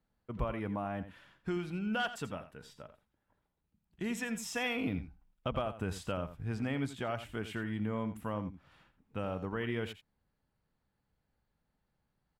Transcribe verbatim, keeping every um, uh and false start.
a buddy of mine who's nuts about this stuff. He's insane about this stuff. His name is Josh Fisher. You knew him from the, the radio show.